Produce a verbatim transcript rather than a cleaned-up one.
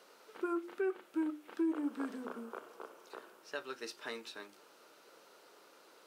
Let's have a look at this painting.